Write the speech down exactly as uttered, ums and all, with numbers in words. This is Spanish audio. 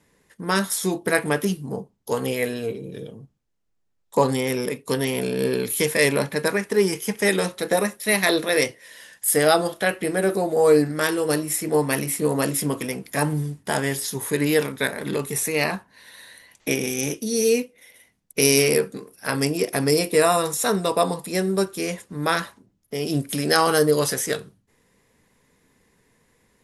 más su pragmatismo con el, con el, con el jefe de los extraterrestres, y el jefe de los extraterrestres al revés. Se va a mostrar primero como el malo, malísimo, malísimo, malísimo, que le encanta ver sufrir lo que sea. eh, y eh, a, medi- a medida que va avanzando, vamos viendo que es más eh, inclinado a la negociación.